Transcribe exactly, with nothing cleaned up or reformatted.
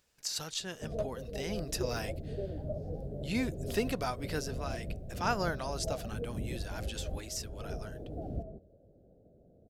It's such an important thing to like you think about, because if like if I learned all this stuff and I don't use it, I've just wasted what I learned.